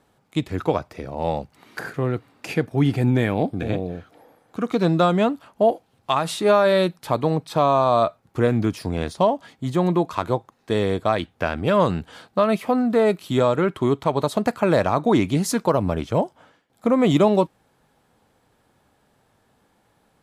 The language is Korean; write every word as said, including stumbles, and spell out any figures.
될 것 같아요. 그렇게 보이겠네요. 네. 오. 그렇게 된다면 어 아시아의 자동차 브랜드 중에서 이 정도 가격대가 있다면 나는 현대, 기아를 도요타보다 선택할래라고 얘기했을 거란 말이죠. 그러면 이런 것